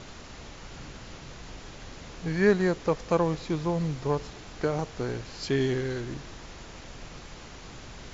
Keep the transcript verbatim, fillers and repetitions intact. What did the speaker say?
Виолетта, второй сезон, двадцать пятая серия.